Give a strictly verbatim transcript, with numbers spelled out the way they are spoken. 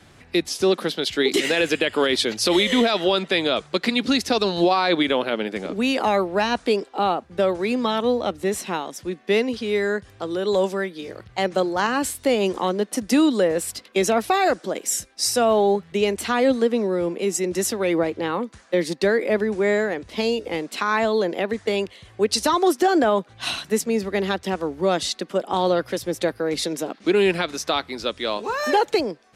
It's still a Christmas tree, and that is a decoration. So we do have one thing up. But can you please tell them why we don't have anything up? We are wrapping up the remodel of this house. We've been here a little over a year. And the last thing on the to-do list is our fireplace. So the entire living room is in disarray right now. There's dirt everywhere and paint and tile and everything, which is almost done, though. This means we're going to have to have a rush to put all our Christmas decorations up. We don't even have the stockings up, y'all. What? Nothing.